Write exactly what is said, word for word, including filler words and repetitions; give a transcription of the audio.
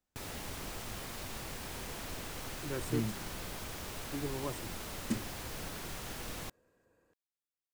That's it. Mm. Thank you for watching.